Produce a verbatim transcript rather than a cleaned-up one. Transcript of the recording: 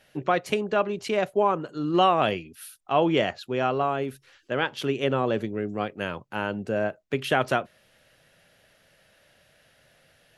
by Team W T F one live. Oh, yes, we are live. They're actually in our living room right now. And uh, big shout out